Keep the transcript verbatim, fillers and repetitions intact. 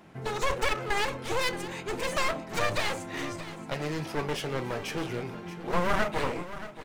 Those are not my kids! You cannot do this! I need information on my children. What happened?